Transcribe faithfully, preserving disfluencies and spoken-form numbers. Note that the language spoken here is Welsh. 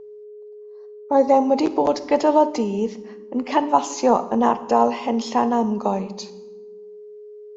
Roeddem wedi bod gydol y dydd yn canfasio yn ardal Henllanamgoed.